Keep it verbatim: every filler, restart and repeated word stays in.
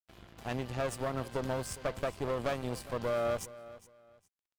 and it has one of the most spectacular venues for the